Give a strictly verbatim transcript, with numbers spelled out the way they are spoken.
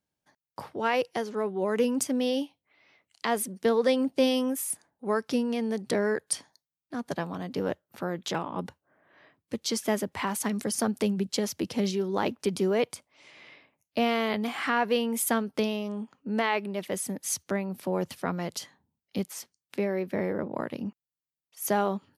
quite as rewarding to me as building things, working in the dirt. Not that I want to do it for a job, but just as a pastime for something, but just because you like to do it. And having something magnificent spring forth from it. It's very, very rewarding. So